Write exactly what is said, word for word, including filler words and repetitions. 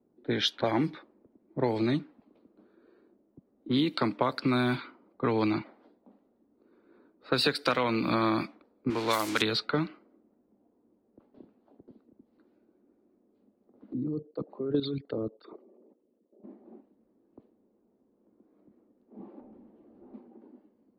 То есть штамп ровный и компактная крона. Со всех сторон э, была обрезка. И вот такой результат.